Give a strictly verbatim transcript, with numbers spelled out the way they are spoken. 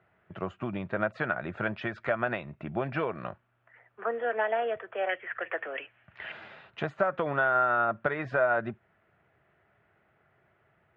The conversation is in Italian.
Centro Studi Internazionali Francesca Manenti. Buongiorno. Buongiorno a lei e a tutti i radioascoltatori. C'è stata una presa di